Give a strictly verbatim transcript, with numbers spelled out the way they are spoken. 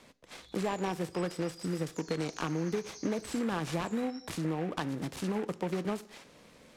Žádná ze společností ze skupiny Amundi nepřijímá žádnou přímou ani nepřímou odpovědnost